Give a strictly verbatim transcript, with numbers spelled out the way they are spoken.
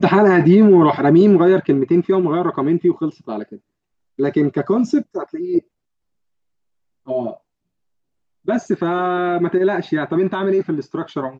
امتحان قديم وراح راميه مغير كلمتين فيه ومغير رقمين فيه وخلصت على كده. لكن ككونسبت هتلاقيه اه بس فما تقلقش يعني. طب انت عامل ايه في الاستراكشر؟